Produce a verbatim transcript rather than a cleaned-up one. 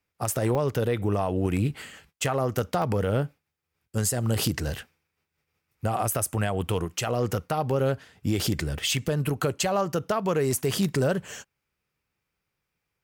Asta e o altă regulă a U R I, cealaltă tabără înseamnă Hitler. Da, asta spune autorul. Cealaltă tabără e Hitler. Și pentru că cealaltă tabără este Hitler,